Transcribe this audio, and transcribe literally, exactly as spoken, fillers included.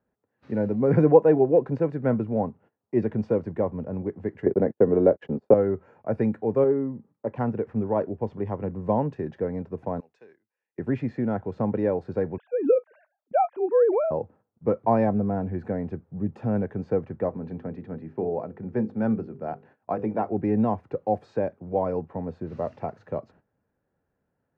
You know, the, what they what Conservative members want is a Conservative government and victory at the next general election. So I think although a candidate from the right will possibly have an advantage going into the final two, if Rishi Sunak or somebody else is able to say, look, that's all very well, but I am the man who's going to return a Conservative government in twenty twenty-four and convince members of that, I think that will be enough to offset wild promises about tax cuts.